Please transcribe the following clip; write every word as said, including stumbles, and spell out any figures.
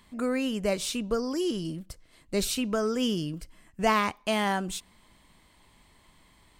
agreed that she believed that she believed that um